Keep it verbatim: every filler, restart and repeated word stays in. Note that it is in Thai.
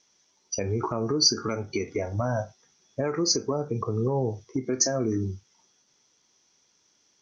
ฉันมีความรู้สึกรังเกียจอย่างมากและรู้สึกว่าเป็นคนโง่ที่พระเจ้าลืม